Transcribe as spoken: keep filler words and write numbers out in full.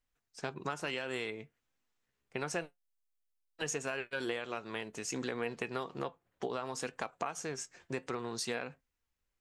O sea, más allá de que no sea necesario leer las mentes, simplemente no, no podamos ser capaces de pronunciar